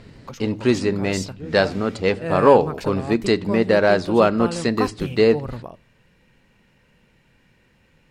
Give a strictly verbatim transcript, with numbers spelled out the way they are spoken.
imprisonment does not have parole. Convicted murderers who are not sentenced to death